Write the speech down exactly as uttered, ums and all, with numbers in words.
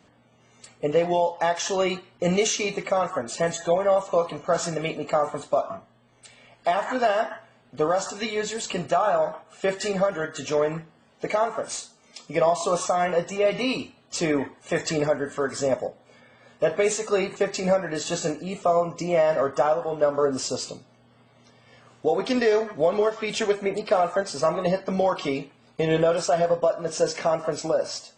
and they will actually initiate the conference, hence going off hook and pressing the Meet Me Conference button. After that, the rest of the users can dial fifteen hundred to join the conference. You can also assign a D I D to fifteen hundred, for example. That basically, fifteen hundred is just an ePhone D N or dialable number in the system. What we can do, one more feature with Meet Me Conference, is I'm going to hit the More key, and you'll notice I have a button that says Conference List.